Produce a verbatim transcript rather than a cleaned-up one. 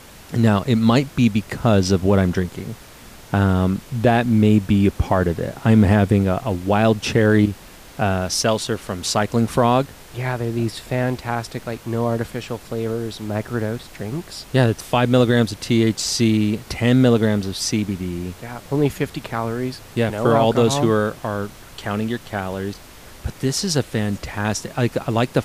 Now, it might be because of what I'm drinking. Um, that may be a part of it. I'm having a, a wild cherry uh, seltzer from Cycling Frog. Yeah, they're these fantastic, like, no artificial flavors, microdose drinks. Yeah, it's five milligrams of T H C, ten milligrams of C B D. Yeah, only fifty calories. Yeah, no for alcohol. All those who are, are counting your calories. But this is a fantastic, like, I like the